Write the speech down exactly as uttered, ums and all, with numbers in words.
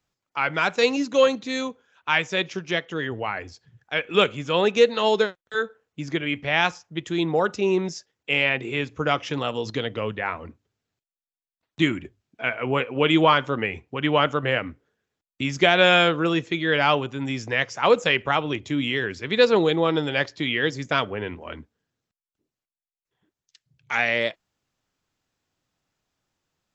I'm not saying he's going to. I said trajectory-wise. I, look, he's only getting older. He's going to be passed between more teams, and his production level is going to go down. Dude, uh, what what do you want from me? What do you want from him? He's got to really figure it out within these next, I would say, probably two years. If he doesn't win one in the next two years, he's not winning one. I